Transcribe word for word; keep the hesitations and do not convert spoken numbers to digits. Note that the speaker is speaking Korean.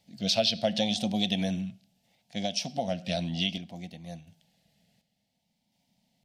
그 사십팔 장에서도 보게 되면 그가 축복할 때 한 얘기를 보게 되면